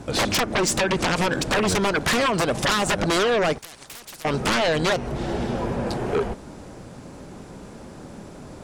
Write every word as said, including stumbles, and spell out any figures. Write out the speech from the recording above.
This truck weighs thirty-five hundred, thirty-some hundred pounds, and it flies up in the air like on fire, and yet